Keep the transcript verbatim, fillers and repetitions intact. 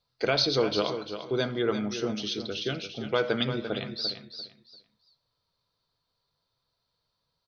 Gràcies al joc, podem viure emocions i situacions completament diferents.